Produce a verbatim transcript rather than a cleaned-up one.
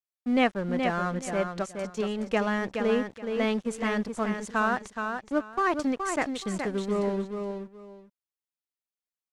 "Never, madame," said Doctor Dean gallantly, laying his hand upon his heart. "You are quite an exception to the rule."